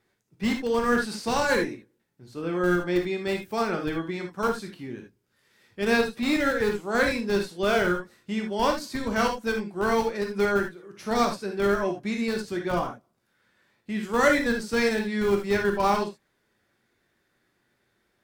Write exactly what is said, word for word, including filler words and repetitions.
people in our society. And so they were maybe being made fun of. They were being persecuted. And as Peter is writing this letter, he wants to help them grow in their trust and their obedience to God. He's writing and saying to you, if you have your Bibles,